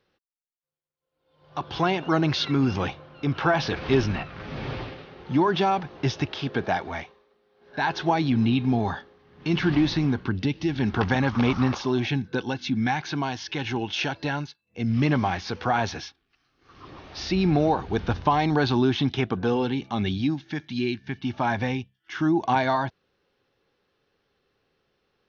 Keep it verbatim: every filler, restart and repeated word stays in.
A plant running smoothly. Impressive, isn't it? Your job is to keep it that way. That's why you need more. Introducing the predictive and preventive maintenance solution that lets you maximize scheduled shutdowns and minimize surprises. See more with the fine resolution capability on the U fifty-eight fifty-five A True I R